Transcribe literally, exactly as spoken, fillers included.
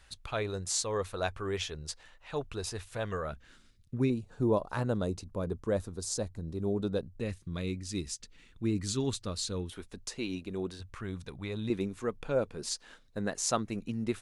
pale and sorrowful apparitions, helpless ephemera. We, who are animated by the breath of a second in order that death may exist, we exhaust ourselves with fatigue in order to prove that we are living for a purpose, and that something indifferent